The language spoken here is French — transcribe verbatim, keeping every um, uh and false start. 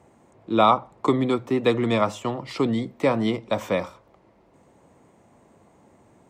La communauté d'agglomération Chauny-Tergnier-La Fère.